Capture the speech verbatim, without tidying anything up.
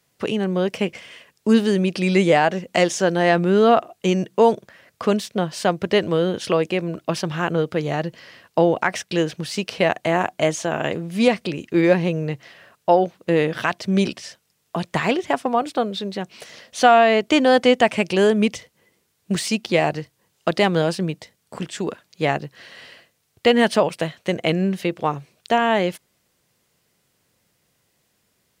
på en eller anden måde kan udvide mit lille hjerte. Altså når jeg møder en ung kunstner, som på den måde slår igennem, og som har noget på hjerte. Og Aksglædes musik her er altså virkelig ørehængende og øh, ret mildt og dejligt her fra morgenstunden, synes jeg. Så øh, det er noget af det, der kan glæde mit musikhjerte, og dermed også mit kulturhjerte. Den her torsdag, den anden februar, der øh,